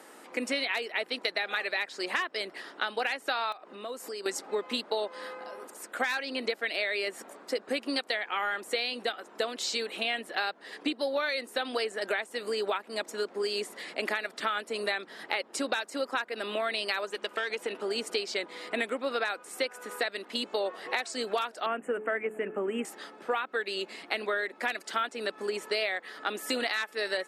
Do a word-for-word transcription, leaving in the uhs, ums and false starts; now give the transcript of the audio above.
continue. I, I think that that might have actually happened. Um, what I saw mostly was were people crowding in different areas, t- picking up their arms, saying don't, don't shoot, hands up. People were in some ways aggressively walking up to the police and kind of taunting them. At two, about two o'clock in the morning, I was at the Ferguson police station, and a group of about six to seven people actually walked onto the Ferguson police property and were kind of taunting the police there um, soon after the